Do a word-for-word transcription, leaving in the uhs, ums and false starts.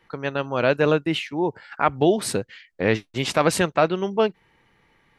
com a minha namorada, ela deixou a bolsa. É, a gente estava sentado num banquinho